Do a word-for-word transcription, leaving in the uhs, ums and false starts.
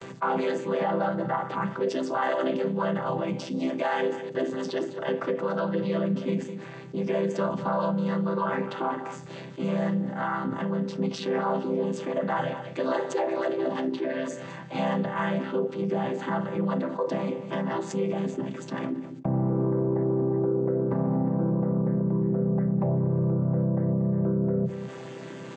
Obviously, I love the backpack, which is why I want to give one away to you guys. This is just a quick little video in case you guys don't follow me on Little Art Talks, and um, I want to make sure all of you guys heard about it. Good luck to everyone who enters, and I hope you guys have a wonderful day, and I'll see you guys next time.